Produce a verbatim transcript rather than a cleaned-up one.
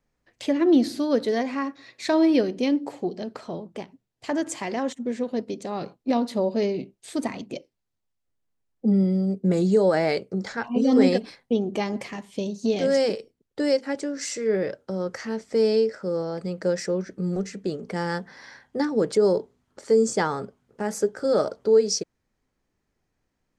提拉米苏，我觉得它稍微有一点苦的口感，它的材料是不是会比较要求会复杂一点？嗯，没有哎，嗯它还用那个因为饼干咖啡液，对对，它就是呃咖啡和那个手指拇指饼干，那我就分享巴斯克多一些。